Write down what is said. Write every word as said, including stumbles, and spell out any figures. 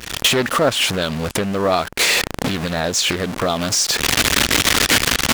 She had crushed them within the rock, even as she had promised.